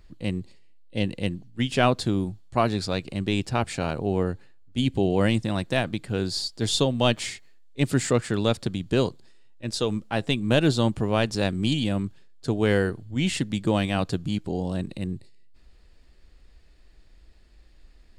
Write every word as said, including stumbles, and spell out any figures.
and and and reach out to projects like N B A Top Shot or Beeple or anything like that, because there's so much infrastructure left to be built. And so I think MetaZone provides that medium to where we should be going out to Beeple and and